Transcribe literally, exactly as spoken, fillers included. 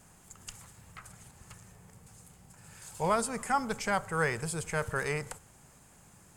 Well, as we come to chapter eight, this is chapter eight,